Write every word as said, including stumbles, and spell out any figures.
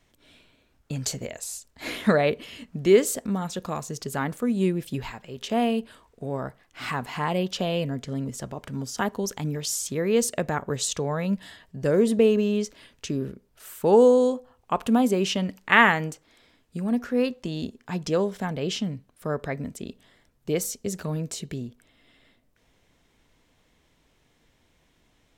into this, right? This masterclass is designed for you if you have H A or have had H A and are dealing with suboptimal cycles and you're serious about restoring those babies to full optimization and you want to create the ideal foundation for a pregnancy. This is going to be